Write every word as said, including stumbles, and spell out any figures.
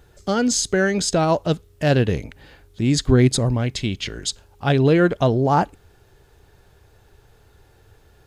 unsparing style of editing. These greats are my teachers. I layered a lot